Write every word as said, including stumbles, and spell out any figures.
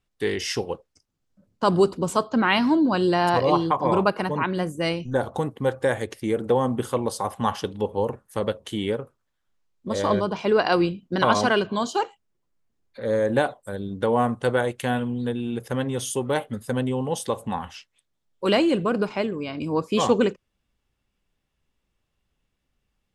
الشغل. طب واتبسطت معاهم ولا صراحة التجربة اه كانت كنت، عاملة ازاي؟ لا كنت مرتاح كثير. دوام بيخلص على اثناشر الظهر فبكير. ما شاء اه, الله، ده حلو قوي، من عشرة آه, ل اتناشر. آه لا الدوام تبعي كان من الثمانية الصبح، من ثمانية ونص ل اثناشر. قليل برضو، حلو يعني، هو في اه شغل